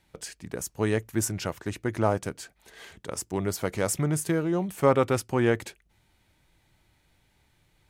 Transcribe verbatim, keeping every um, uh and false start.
die das Projekt wissenschaftlich begleitet. Das Bundesverkehrsministerium fördert das Projekt